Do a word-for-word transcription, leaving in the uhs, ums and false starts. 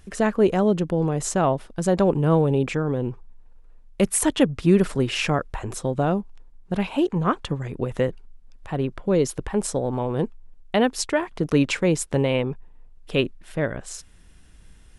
exactly eligible myself, as I don't know any German. It's such a beautifully sharp pencil, though, that I hate not to write with it. Patty poised the pencil a moment and abstractedly traced the name, Kate Ferris.